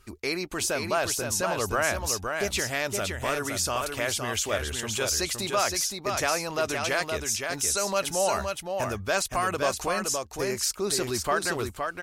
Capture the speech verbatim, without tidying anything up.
to eighty percent less than similar brands. Get your hands on buttery soft cashmere sweaters from just sixty bucks, Italian leather jackets, and so much more. And the best part about Quince, they exclusively partner with